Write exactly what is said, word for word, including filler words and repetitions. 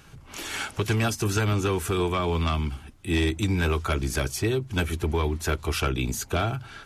Potem miasto w zamian zaoferowało nam inne lokalizacje. Najpierw to była ulica Koszalińska,